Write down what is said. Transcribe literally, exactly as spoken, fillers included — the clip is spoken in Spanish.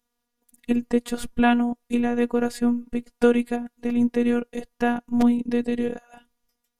El techo es plano y la decoración pictórica del interior está muy deteriorada.